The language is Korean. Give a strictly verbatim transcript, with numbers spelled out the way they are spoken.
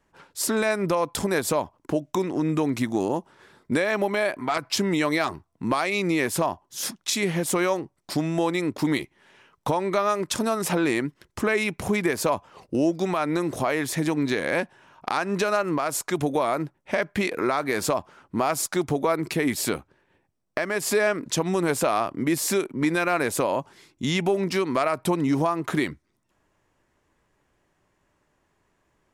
슬렌더톤에서 복근 운동기구, 내 몸에 맞춤 영양 마이니에서 숙취 해소용 굿모닝 구미, 건강한 천연살림 플레이포이드에서 오구 맞는 과일 세정제, 안전한 마스크 보관 해피락에서 마스크 보관 케이스, 엠에스엠 전문회사 미스 미네랄에서 이봉주 마라톤 유황크림,